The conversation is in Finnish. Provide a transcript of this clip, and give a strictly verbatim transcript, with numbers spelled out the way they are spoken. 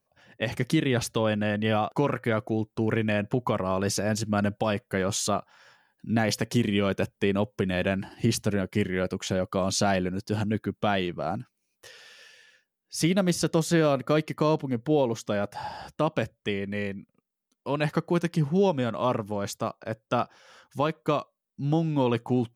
ehkä kirjastoineen ja korkeakulttuurineen Pukaraa oli se ensimmäinen paikka, jossa näistä kirjoitettiin oppineiden historiankirjoituksen, joka on säilynyt yhä nykypäivään. Siinä, missä tosiaan kaikki kaupungin puolustajat tapettiin, niin on ehkä kuitenkin huomion arvoista, että vaikka mongolikulttuuri